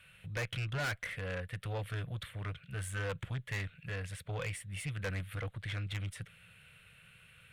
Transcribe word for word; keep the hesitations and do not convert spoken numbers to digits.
Back in Black, tytułowy utwór z płyty zespołu A C D C wydanej w roku tysiąc dziewięćset